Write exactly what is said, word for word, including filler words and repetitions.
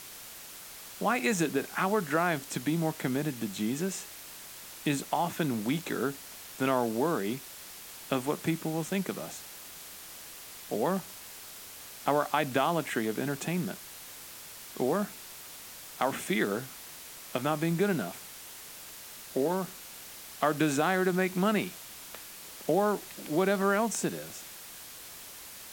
Why is it that our drive to be more committed to Jesus is often weaker than our worry of what people will think of us? Or our idolatry of entertainment? Or our fear of not being good enough? Or our desire to make money? Or whatever else it is?